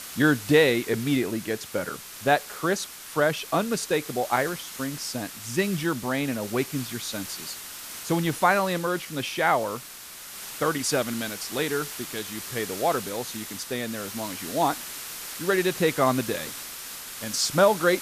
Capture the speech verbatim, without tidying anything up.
your day immediately gets better. That crisp, fresh, unmistakable Irish Spring scent zings your brain and awakens your senses. So when you finally emerge from the shower, thirty-seven minutes later, because you pay the water bill so you can stay in there as long as you want, you're ready to take on the day. And smell great